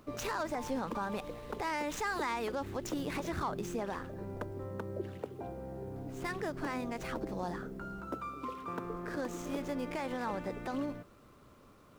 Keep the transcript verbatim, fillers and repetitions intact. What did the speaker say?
跳下去很方便，但上来有个扶梯还是好一些吧。三个块应该差不多了。可惜这里盖住了我的灯。